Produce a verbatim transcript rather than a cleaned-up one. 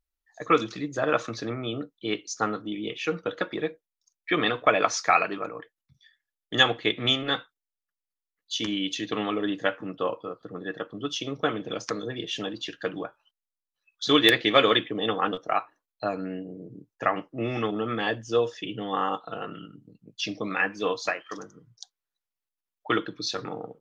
è quello di utilizzare la funzione mean e standard deviation per capire più o meno qual è la scala dei valori. Vediamo che mean ci, ci ritorna un valore di tre virgola cinque, mentre la standard deviation è di circa due. Questo vuol dire che i valori più o meno vanno tra, um, tra un uno, uno virgola cinque fino a um, cinque virgola cinque, sei probabilmente. Quello che possiamo